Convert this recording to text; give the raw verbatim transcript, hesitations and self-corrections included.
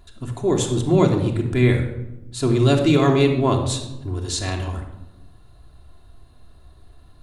of course, was more than he could bear, so he left the army at once and with a sad heart.